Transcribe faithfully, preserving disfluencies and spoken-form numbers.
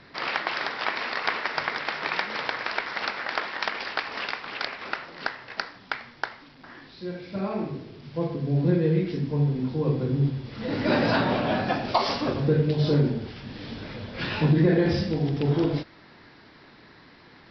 Cher Charles, je crois que mon vrai mérite, c'est de prendre le micro après vous. Peut-être mon seul. En tout cas, merci pour vos propos.